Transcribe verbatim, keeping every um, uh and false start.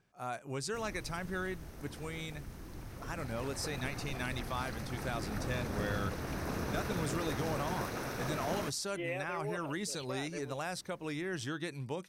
Uh, was there like a time period between, I don't know, let's say nineteen ninety-five and two thousand ten where nothing was really going on? And then all of a sudden yeah, now here recently, right. in the last couple of years, you're getting book